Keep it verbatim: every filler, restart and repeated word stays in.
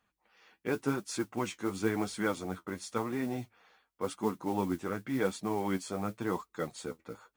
Это цепочка взаимосвязанных представлений, поскольку логотерапия основывается на трех концептах